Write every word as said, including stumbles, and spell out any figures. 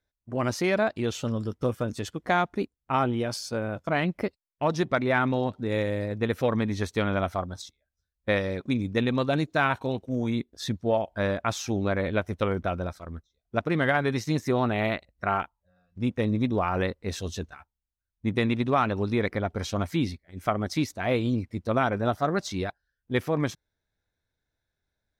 Buonasera, io sono il dottor Francesco Capri, alias eh, Frank. Oggi parliamo de- delle forme di gestione della farmacia, eh, quindi delle modalità con cui si può eh, assumere la titolarità della farmacia. La prima grande distinzione è tra ditta individuale e società. Ditta individuale vuol dire che la persona fisica, il farmacista, è il titolare della farmacia. Le forme